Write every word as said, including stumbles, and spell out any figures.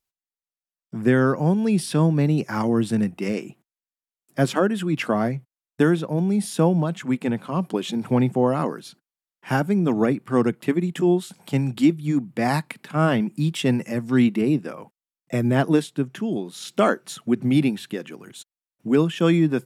There are only so many hours in a day. As hard as we try, there is only so much we can accomplish in twenty-four hours. Having the right productivity tools can give you back time each and every day, though. And that list of tools starts with meeting schedulers. We'll show you the